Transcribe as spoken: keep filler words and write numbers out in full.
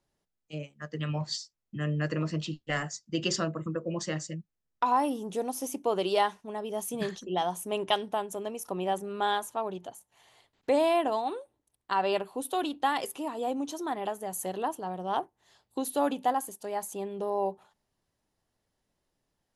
Eh, no tenemos, no, no tenemos enchiladas. ¿De qué son, por ejemplo, cómo se hacen? Ay, yo no sé si podría una vida sin enchiladas. Me encantan, son de mis comidas más favoritas. Pero, a ver, justo ahorita, es que ay, hay muchas maneras de hacerlas, la verdad. Justo ahorita las estoy haciendo